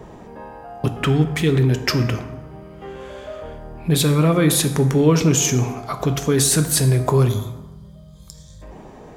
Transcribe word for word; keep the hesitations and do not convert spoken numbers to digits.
otupjeli na čudo. Ne zavaravaju se pobožnošću ako tvoje srce ne gori.